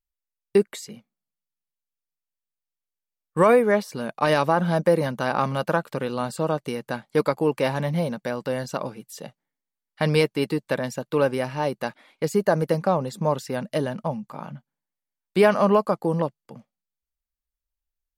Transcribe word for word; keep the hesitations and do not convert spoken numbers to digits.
Yksi. Roy Ressler ajaa varhain perjantai-aamuna traktorillaan soratietä, joka kulkee hänen heinäpeltojensa ohitse. Hän miettii tyttärensä tulevia häitä ja sitä, miten kaunis morsian Ellen onkaan. Pian on lokakuun loppu.